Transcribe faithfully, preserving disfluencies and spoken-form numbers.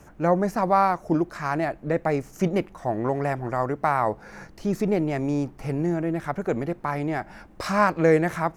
แล้วไม่ทราบว่าคุณลูกค้าเนี่ยได้ไปฟิตเนสของโรงแรมของเราหรือเปล่าที่ฟิตเนสเนี่ยมีเทรนเนอร์ด้วยนะครับถ้าเกิดไม่ได้ไปเนี่ยพลาดเลยนะครับ